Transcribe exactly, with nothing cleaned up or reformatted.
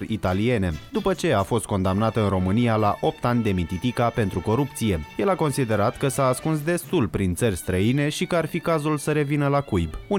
italiene, după ce a fost condamnat în România la opt ani de mititica pentru corupție. El a considerat că s-a ascuns destul prin țări străine și că ar fi cazul să revină la cuib.